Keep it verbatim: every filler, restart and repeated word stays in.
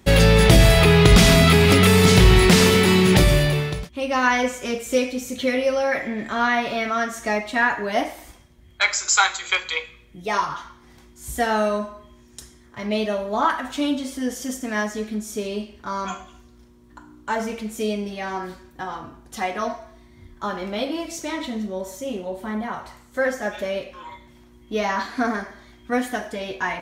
Hey guys, it's Safety Security Alert, and I am on Skype chat with Exit Sign two fifty. Yeah. So I made a lot of changes to the system, as you can see. Um, as you can see in the um, um, title. Um, it may be expansions. We'll see. We'll find out. First update. Yeah. First update. I